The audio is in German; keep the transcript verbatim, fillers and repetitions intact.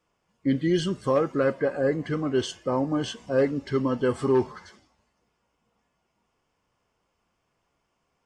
In diesem Fall bleibt der Eigentümer des Baumes Eigentümer der Frucht.